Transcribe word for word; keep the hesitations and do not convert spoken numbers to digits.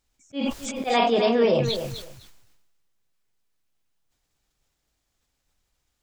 Si, si te la quieres ver.